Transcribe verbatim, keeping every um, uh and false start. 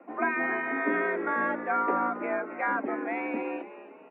Fly, my dog has got the mane.